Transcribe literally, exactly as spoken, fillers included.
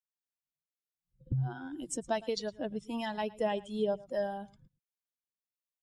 Uh, it's a package of everything. I like the idea of the